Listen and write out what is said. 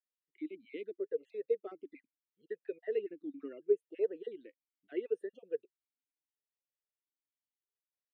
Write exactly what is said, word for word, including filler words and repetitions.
ஏகப்பட்ட விஷயத்தை பார்த்துட்டேன். இதுக்கு மேல எனக்கு உங்களோட அட்வைஸ் தேவையே இல்லை. தயவு செஞ்சு உங்க